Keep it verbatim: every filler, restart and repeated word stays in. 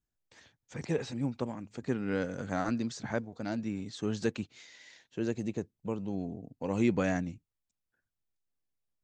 فاكر اساميهم طبعا، فاكر. آه، كان عندي مستر حاب، وكان عندي سويش زكي. سويش زكي دي كانت برضو رهيبة يعني.